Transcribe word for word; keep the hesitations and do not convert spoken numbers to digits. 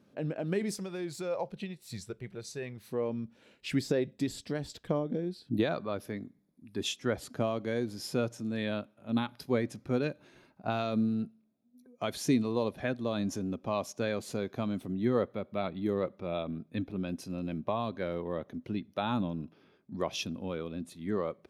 And, and maybe some of those uh, opportunities that people are seeing from, should we say, distressed cargoes? Yeah, I think distressed cargoes is certainly a, an apt way to put it. Um, I've seen a lot of headlines in the past day or so coming from Europe about Europe um, implementing an embargo or a complete ban on Russian oil into Europe.